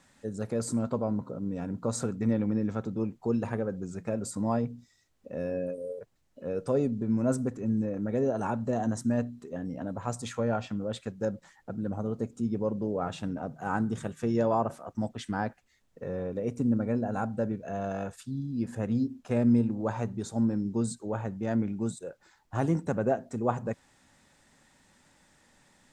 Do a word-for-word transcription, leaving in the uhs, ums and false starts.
الذكاء الصناعي طبعا مك- يعني مكسر الدنيا اليومين اللي فاتوا دول، كل حاجه بقت بالذكاء الاصطناعي. آه، آه، طيب بمناسبه ان مجال الالعاب ده، انا سمعت يعني، انا بحثت شويه عشان ما بقاش كداب قبل ما حضرتك تيجي برضو، عشان ابقى عندي خلفيه واعرف اتناقش معاك. آه، لقيت ان مجال الالعاب ده بيبقى فيه فريق كامل، وواحد بيصمم جزء وواحد بيعمل جزء. هل انت بدأت لوحدك؟